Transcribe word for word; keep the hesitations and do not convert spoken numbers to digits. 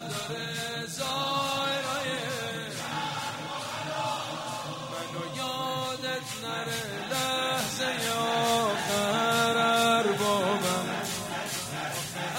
منو یادت نره لحظه یا